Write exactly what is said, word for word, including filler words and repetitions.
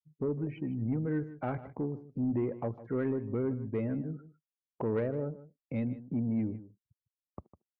published numerous articles in the Australian bird band "Corella" and "Emu".